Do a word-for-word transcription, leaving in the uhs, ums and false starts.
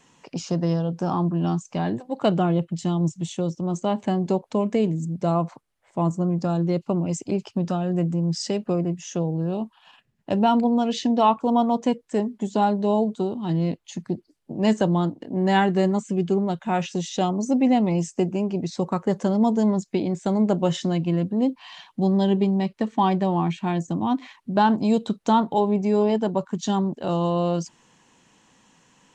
işe de yaradı, ambulans geldi. Bu kadar yapacağımız bir şey o zaman. Zaten doktor değiliz. Daha fazla müdahale de yapamayız. İlk müdahale dediğimiz şey böyle bir şey oluyor. E ben bunları şimdi aklıma not ettim. Güzel de oldu. Hani çünkü ne zaman, nerede, nasıl bir durumla karşılaşacağımızı bilemeyiz. Dediğin gibi sokakta tanımadığımız bir insanın da başına gelebilir. Bunları bilmekte fayda var her zaman. Ben YouTube'dan o videoya da bakacağım. Ee,